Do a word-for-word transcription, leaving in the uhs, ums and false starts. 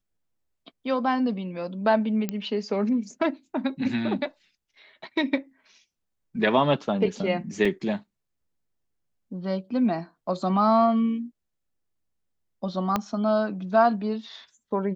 Yo ben de bilmiyordum. Ben bilmediğim şey sordum zaten. Hı hı. Devam et bence sen. Peki. Zevkli. Zevkli mi? O zaman o zaman sana güzel bir soru